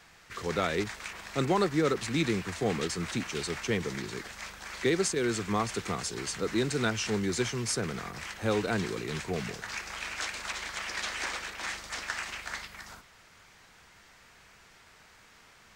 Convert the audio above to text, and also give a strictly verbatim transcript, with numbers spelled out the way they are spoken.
Kodály, and one of Europe's leading performers and teachers of chamber music, gave a series of master classes at the International Musicians Seminar held annually in Cornwall.